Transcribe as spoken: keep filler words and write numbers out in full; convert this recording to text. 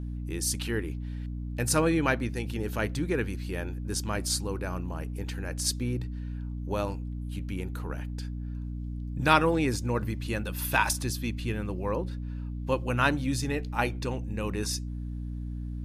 is security. And some of you might be thinking, if I do get a V P N, this might slow down my internet speed. Well, you'd be incorrect. Not only is NordVPN the fastest V P N in the world, but when I'm using it, I don't notice